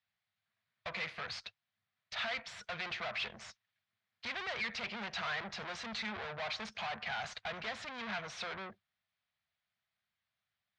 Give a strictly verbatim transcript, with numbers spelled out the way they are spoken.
Okay, first, types of interruptions. Given that you're taking the time to listen to or watch this podcast, I'm guessing you have a certain